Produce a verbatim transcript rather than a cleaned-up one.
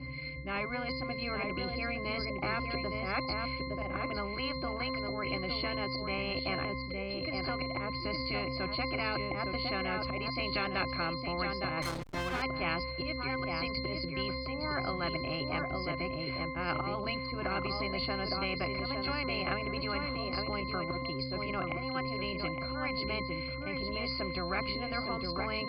Now, I realize some of you are going to be hearing this after the fact, but I'm going to leave the link for it in the show notes today, and I, you can still get access to it. So check it out at the show notes, heidi st john dot com forward slash podcast. If you're listening to this before eleven a.m. Pacific, uh, I'll link to it obviously in the show notes today, but come and join me. I'm going to be doing homeschooling for rookies. So if you know anyone who needs encouragement and can use some direction in their homeschooling,